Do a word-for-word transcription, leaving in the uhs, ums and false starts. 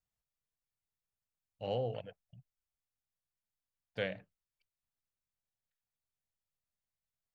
哦，我的对，